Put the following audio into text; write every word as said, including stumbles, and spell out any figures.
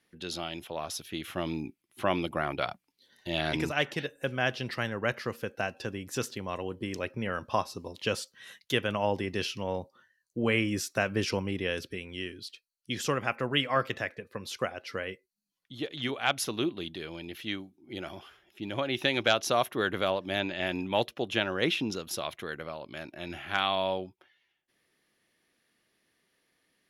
design philosophy from from the ground up. And because I could imagine trying to retrofit that to the existing model would be like near impossible, just given all the additional ways that visual media is being used. You sort of have to re-architect it from scratch, right? Yeah, you absolutely do. And if you, you know, if you know anything about software development and multiple generations of software development and how